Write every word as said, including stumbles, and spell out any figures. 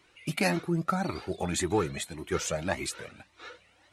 Ikään kuin karhu olisi voimistellut jossain lähistöllä.